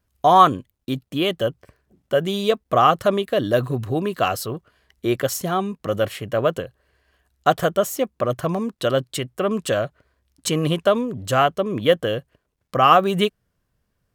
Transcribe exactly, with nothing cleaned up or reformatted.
on इत्येतत् तदीयप्राथमिकलघुभूमिकासु एकस्यां प्रदर्शितवत्, अथ तस्य प्रथमं चलच्चित्रं च चिह्नितं जातं यत् प्राविधिक